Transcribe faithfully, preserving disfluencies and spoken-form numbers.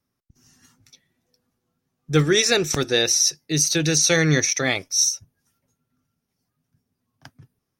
The reason for this is to discern your strengths.